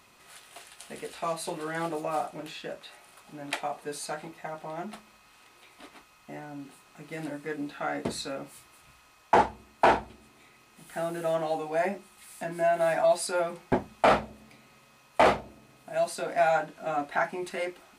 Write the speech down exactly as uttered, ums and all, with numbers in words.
They get tousled around a lot when shipped. And then pop this second cap on. And again, they're good and tight, so pound it on all the way. And then I also I also add uh, packing tape